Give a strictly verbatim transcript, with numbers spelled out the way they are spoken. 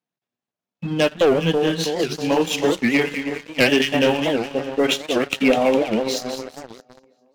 Nothingness is most revered, and is known as the first archaeologist.